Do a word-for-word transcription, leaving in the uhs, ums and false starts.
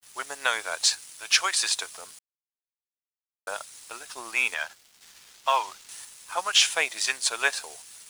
Women know that. The choicest of them are a little leaner. Oh, how much fate is in so little?